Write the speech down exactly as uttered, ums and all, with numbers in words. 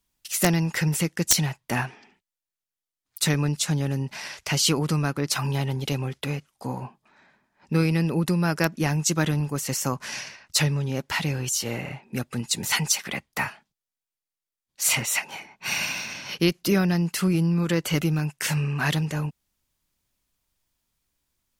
식사는 금세 끝이 났다. 젊은 처녀는 다시 오두막을 정리하는 일에 몰두했고 노인은 오두막 앞 양지바른 곳에서 젊은이의 팔에 의지해 몇 분쯤 산책을 했다. 세상에, 이 뛰어난 두 인물의 대비만큼 아름다운